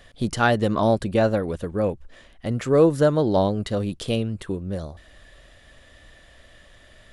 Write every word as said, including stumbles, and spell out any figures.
He tied them all together with a rope, and drove them along till he came to a mill.